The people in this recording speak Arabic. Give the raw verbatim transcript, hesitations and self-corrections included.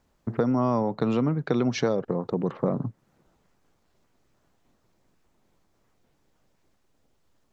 فاهم، اه كانوا زمان بيتكلموا شعر يعتبر فعلا.